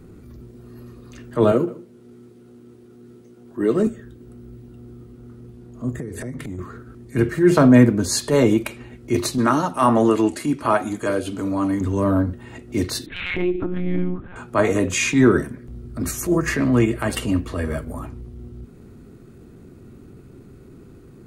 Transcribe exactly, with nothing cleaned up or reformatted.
Hello? Really? Okay, thank you. It appears I made a mistake. It's not I'm a Little Teapot you guys have been wanting to learn. It's Shape of You by Ed Sheeran. Unfortunately, I can't play that one.